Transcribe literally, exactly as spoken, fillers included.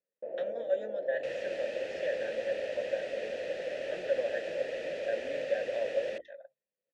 اما آیا ما در حس نادرستی از همدیگر انتخاب برمی‌داریم؟ آن به راحتی با کلید بر روی این جعبه آغاز می‌شود.